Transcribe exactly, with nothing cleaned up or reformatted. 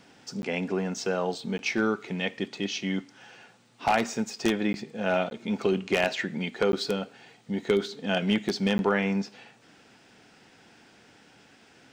ganglion cells, mature connective tissue. High sensitivity uh, include gastric mucosa, mucous, uh, mucous membranes,